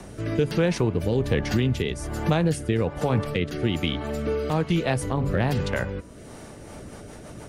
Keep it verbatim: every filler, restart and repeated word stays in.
The threshold voltage range is minus zero point eight three volts. R D S on parameter.